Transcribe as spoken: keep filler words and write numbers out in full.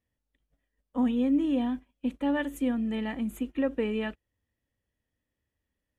Hoy en día, esta versión de la enciclopedia